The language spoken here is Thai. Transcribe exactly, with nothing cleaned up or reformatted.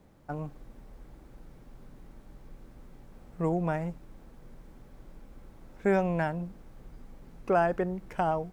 รู้ไหมเรื่องนั้นกลายเป็นข่าว